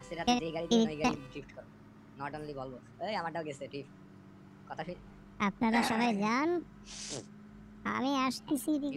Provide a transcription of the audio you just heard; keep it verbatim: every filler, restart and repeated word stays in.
সেটা যে গাড়ি দিন ওই গাড়ি ড্রিফট করব নট অনলি বলবো এই আমারটাও গেছে ড্রিফট কথা আপনারা সবাই যান আমি আসতেছি